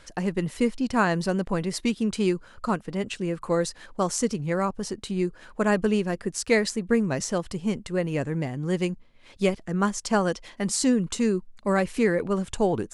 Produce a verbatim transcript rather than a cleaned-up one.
I have been fifty times on the point of speaking to you, confidentially of course, while sitting here opposite to you, what I believe I could scarcely bring myself to hint to any other man living. Yet I must tell it, and soon too, or I fear it will have told its